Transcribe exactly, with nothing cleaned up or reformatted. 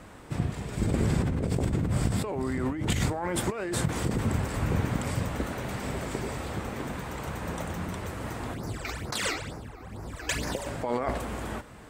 So we reached Ronnie's place. Hoppala.